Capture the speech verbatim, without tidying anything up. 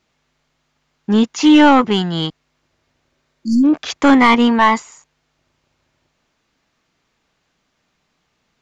日曜日に延期となります。